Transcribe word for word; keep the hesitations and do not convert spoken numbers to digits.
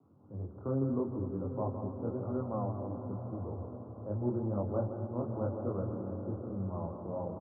and is currently located approximately seven hundred miles east of Chico and moving in a west-northwest direction at fifteen miles per hour.